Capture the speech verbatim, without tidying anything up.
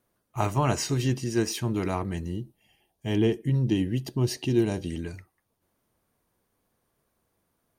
Avant la soviétisation de l'Arménie, elle est une des huit mosquées de la ville.